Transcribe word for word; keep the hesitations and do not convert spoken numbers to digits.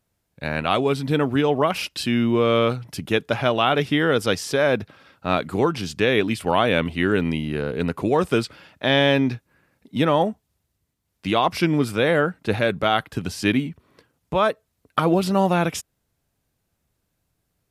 And I wasn't in a real rush to uh, to get the hell out of here. As I said, uh, gorgeous day, at least where I am here in the uh, in the Kawarthas. And, you know, the option was there to head back to the city, but I wasn't all that excited.